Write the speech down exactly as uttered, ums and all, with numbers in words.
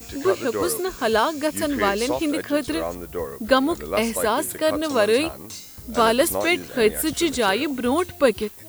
بہ ہیوکس نہ ہلاک گژھن والن ہند خاطر غمک احساس کرنے ورٲے بالس پٮ۪ٹھ حٲدثہٕ چہِ جایہِ برٛونٛٹھ پٔکِتھ۔